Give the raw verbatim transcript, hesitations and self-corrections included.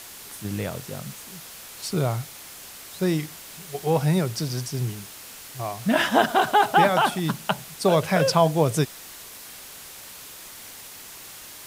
资料这样子。是啊，所以我我很有自知之明啊、哦，不要去做太超过自己。